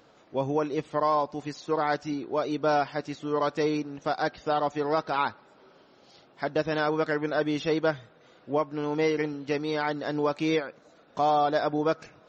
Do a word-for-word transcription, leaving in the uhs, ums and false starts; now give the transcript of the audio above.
وهو الإفراط في السرعة وإباحة سورتين فأكثر في الركعة. حدثنا أبو بكر بن أبي شيبة وابن نمير جميعا عن وكيع قال أبو بكر